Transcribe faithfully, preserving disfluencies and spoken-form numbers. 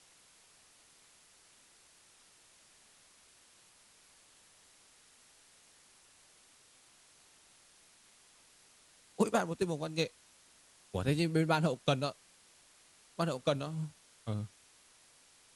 Mỗi bạn một tiết mục văn nghệ. Ủa thế nhưng bên ban hậu cần đó, ban hậu cần đó. Ờ.